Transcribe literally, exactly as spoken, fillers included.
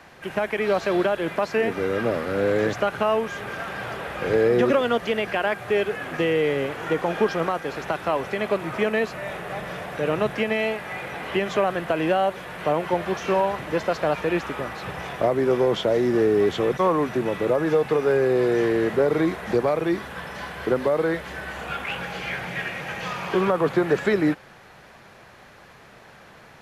Quizá ha querido asegurar el pase. Pero no, eh... Stackhouse. Eh... Yo creo que no tiene carácter de, de concurso de mates Stackhouse. Tiene condiciones, pero no tiene, pienso, la mentalidad para un concurso de estas características. Ha habido dos ahí, de, sobre todo el último, pero ha habido otro de Berry, de Barry, Brent Barry. Es una cuestión de feeling.